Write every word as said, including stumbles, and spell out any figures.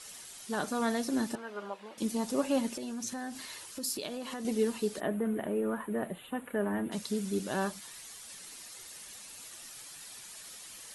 لا طبعا لازم نهتم بالمضمون. انت هتروحي هتلاقي مثلا، بصي اي حد بيروح يتقدم لاي واحدة الشكل العام اكيد بيبقى